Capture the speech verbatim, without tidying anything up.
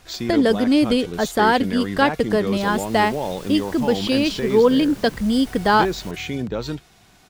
लगने दे असार गी घट्ट करने आस्तै इक बशेश रोलिंग तकनीक दा